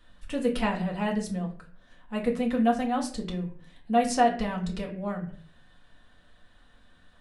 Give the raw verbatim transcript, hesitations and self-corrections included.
After the cat had had his milk, I could think of nothing else to do, and I sat down to get warm.